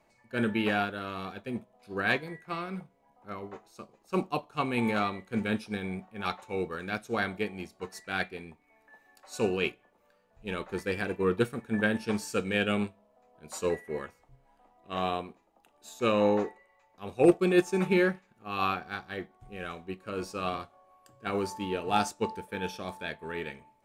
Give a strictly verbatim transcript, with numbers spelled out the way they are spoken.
going to be at, uh, I think, Dragon Con, uh, so, some upcoming um, convention in, in October. And that's why I'm getting these books back in so late, you know, because they had to go to different conventions, submit them, and so forth. Um, so I'm hoping it's in here, uh, I, I, you know, because uh, that was the uh, last book to finish off that grading.